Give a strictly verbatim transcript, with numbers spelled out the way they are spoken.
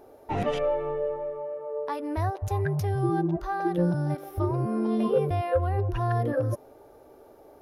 I'd melt into a puddle if only there were puddles.